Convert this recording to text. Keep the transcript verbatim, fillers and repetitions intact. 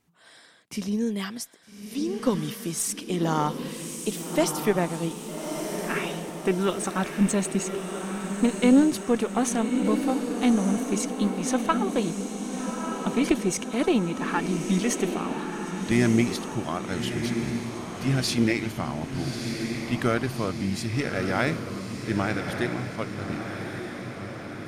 De lignede nærmest vingummifisk eller et festfyrværkeri. Ej, det lyder altså ret fantastisk. Men Ellen spurgte jo også om, hvorfor er nogle fisk egentlig så farverige? Og hvilke fisk er det egentlig, der har de vildeste farver? Det er mest koralrevsfiskene. De har signalfarver på. De gør det for at vise, her er jeg, det er mig, der bestemmer, hold dig ned.